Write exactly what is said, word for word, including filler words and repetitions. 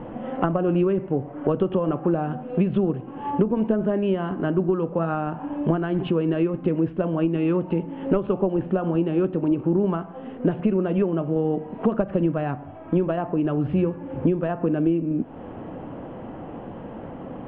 ambalo liwepo, watoto wanakula vizuri. Ndugu Mtanzania na ndugu kwa mwananchi wa aina yote, Muislamu wa aina yote na usiokuwa Muislamu wa aina yote mwenye huruma, nafikiri unajua unavyokuwa katika nyumba yako. Nyumba yako ina uzio, nyumba yako ina